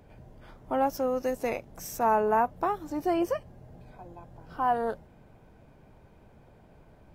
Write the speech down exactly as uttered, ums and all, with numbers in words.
Hola, saludos desde Xalapa, ¿sí se dice? Jalapa. Jal